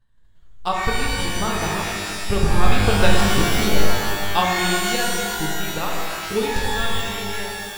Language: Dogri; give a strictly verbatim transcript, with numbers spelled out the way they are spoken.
अपनी टीमां दा प्रभावी प्रदर्शन दित्ती है। अब मीडिया की खुशी का कोई ठिकाना नहीं है।